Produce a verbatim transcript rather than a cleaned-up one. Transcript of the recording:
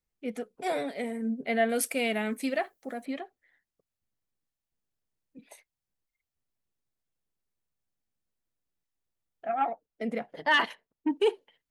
¿Y tú? Eh, ¿Eran los que eran fibra, pura fibra? Ah, mentira. Ah.